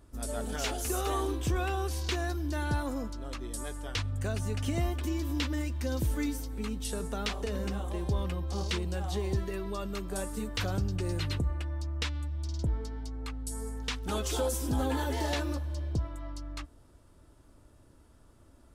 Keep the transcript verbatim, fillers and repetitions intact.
Don't trust them now, cause you can't even make a free speech about them. They wanna put you in a jail, they wanna got you condemned. No trust none of them.